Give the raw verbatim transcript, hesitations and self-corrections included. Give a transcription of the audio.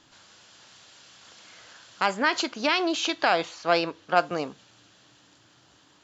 а значит я не считаюсь своим родным